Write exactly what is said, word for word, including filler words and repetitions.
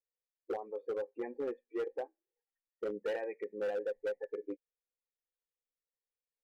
Cuando Sebastián se despierta, se entera de que Esmeralda se ha sacrificado.